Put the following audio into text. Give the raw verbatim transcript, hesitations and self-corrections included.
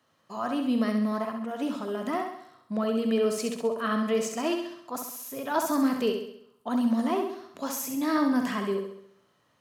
भरे विमान नराम्ररी हल्लँदा मैले मेरो सिटको आर्मरेस्टलाई कस्सेर समातेँ अनि मलाई पसिना आउन थाल्यो।